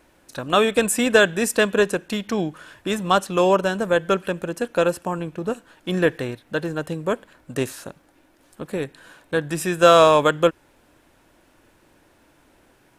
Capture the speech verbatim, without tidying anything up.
Now you can see that this temperature T two is much lower than the wet bulb temperature corresponding to the inlet air, that is nothing but this. Okay, that this is the wet bulb.